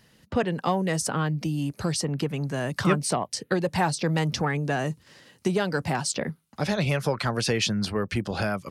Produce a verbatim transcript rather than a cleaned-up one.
put an onus on the person giving the consult yep. or the pastor mentoring the the younger pastor. I've had a handful of conversations where people have